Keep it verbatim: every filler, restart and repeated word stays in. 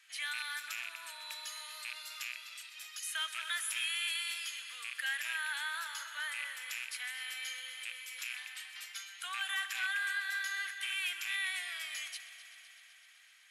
जानो सब नसीब कराबर छे तोरा गलती ने